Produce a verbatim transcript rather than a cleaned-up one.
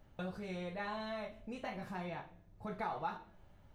โอเคได้นี่แต่งกับใครอ่ะคนเก่าปะ